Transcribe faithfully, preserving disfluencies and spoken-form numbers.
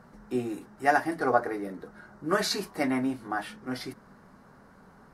y ya la gente lo va creyendo. No existen enigmas, no existen